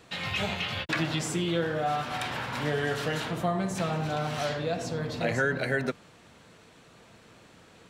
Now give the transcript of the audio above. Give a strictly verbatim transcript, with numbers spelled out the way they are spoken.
Did you see your uh, your French performance on uh, R B S or T S? I heard I heard the